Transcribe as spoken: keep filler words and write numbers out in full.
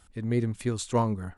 It made him feel stronger.